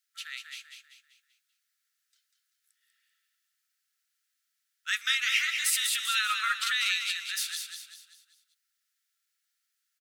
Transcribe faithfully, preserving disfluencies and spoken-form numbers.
change. They've made a head decision without a heart change, and this is